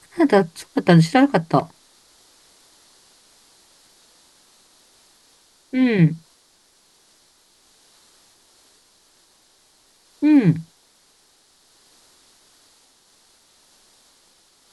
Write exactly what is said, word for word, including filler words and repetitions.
なんだ、そうだったの知らなかった。うん、うん。